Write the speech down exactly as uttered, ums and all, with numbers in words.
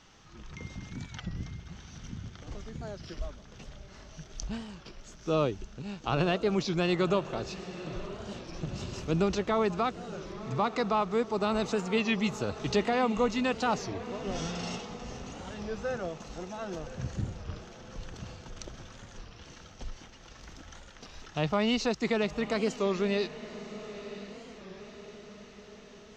To jest moja skrzywada. Stoj, ale najpierw musisz na niego dopchać. Będą czekały dwa, dwa kebaby podane przez dwie dziewice i czekają godzinę czasu. Ale nie zero, normalno. Najfajniejsze w tych elektrykach jest to, że nie,